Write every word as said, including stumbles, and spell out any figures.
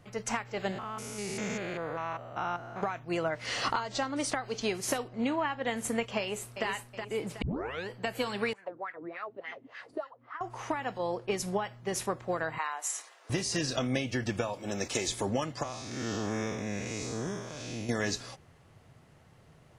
Detective and uh, Rod Wheeler. Uh, John, let me start with you. So, new evidence in the case that, that is, that's the only reason they want to reopen it. So, how credible is what this reporter has? This is a major development in the case. For one problem here is